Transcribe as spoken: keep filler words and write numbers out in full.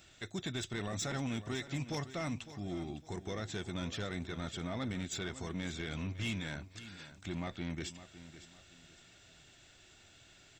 Ecute despre lansarea unui proiect important cu Corporația Financiară Internațională menit să reformeze în bine climatul investiției.